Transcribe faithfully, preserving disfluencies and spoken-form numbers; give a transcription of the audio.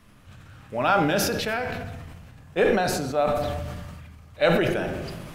When I miss a check, it messes up everything.